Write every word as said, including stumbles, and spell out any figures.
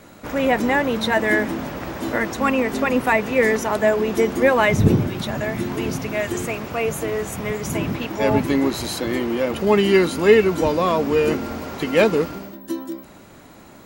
We have known each other for twenty or twenty-five years, although we didn't realize we knew each other. We used to go to the same places, knew the same people. Everything was the same, yeah. twenty years later, voila, we're together.